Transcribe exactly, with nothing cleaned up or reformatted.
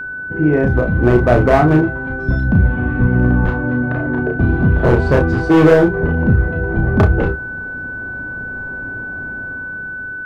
P S made by Garmin. So set to zero.